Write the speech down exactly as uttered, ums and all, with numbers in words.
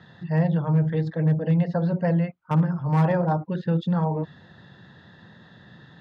हैं जो हमें फेस करने पड़ेंगे। सबसे पहले हमें हमारे और आपको सोचना होगा